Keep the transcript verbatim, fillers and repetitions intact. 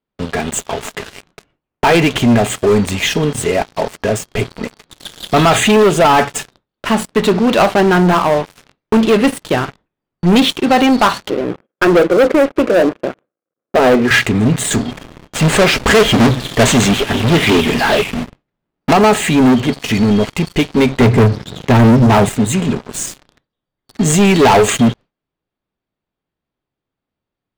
und ganz aufgeregt. Beide Kinder freuen sich schon sehr auf das Picknick. Mama Fino sagt: Passt bitte gut aufeinander auf. Und ihr wisst ja, nicht über den Bach gehen. An der Brücke ist die Grenze. Beide stimmen zu. Sie versprechen, dass sie sich an die Regeln halten. Mama Fino gibt Gino noch die Picknickdecke, dann laufen sie los. Sie laufen